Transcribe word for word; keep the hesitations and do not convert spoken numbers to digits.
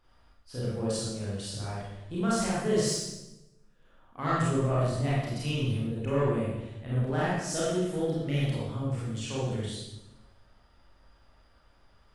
said a voice on the other side. "He must have this." Arms were about his neck, detaining him in the doorway, and a black, subtly folded mantle hung from his shoulders.